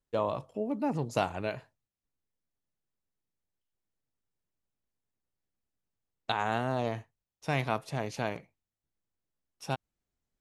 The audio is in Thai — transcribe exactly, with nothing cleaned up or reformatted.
เดี๋ยวอะโคตรน่าสงสารอะอ่าใช่ครับใช่ใช่ใช่